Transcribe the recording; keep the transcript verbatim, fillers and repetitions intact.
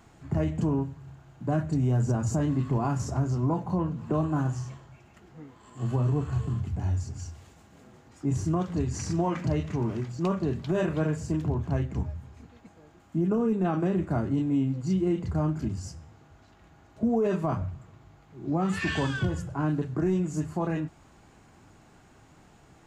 title that he has assigned to us as local donors of Warua Catholic Diocese. It's not a small title. It's not a very, very simple title. You know, in America, in the G eight countries, whoever wants to contest and brings foreign